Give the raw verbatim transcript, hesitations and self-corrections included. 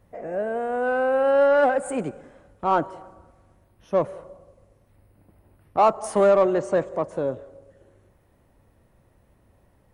آه سيدي هانت شوف هاد التصويره اللي صيفطت